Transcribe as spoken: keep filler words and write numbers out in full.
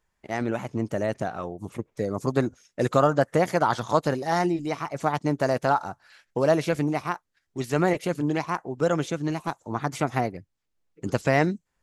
اعمل واحد اتنين تلاته، او المفروض المفروض ال- القرار ده اتاخد عشان خاطر الاهلي ليه حق في واحد اتنين تلاته. لا، هو الاهلي شايف ان ليه حق، والزمالك شايف انه ليه حق، وبيراميدز شايف انه ليه حق، ومحدش فاهم حاجه. انت فاهم؟